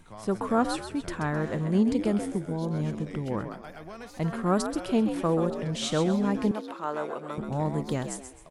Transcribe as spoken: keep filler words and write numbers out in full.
So Cross retired and leaned against the wall near the door, and Cross became forward and shone like an Apollo among all the guests.